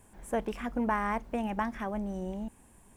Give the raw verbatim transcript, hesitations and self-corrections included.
สวัสดีค่ะคุณบาสเป็นยังไงบ้างคะวันนี้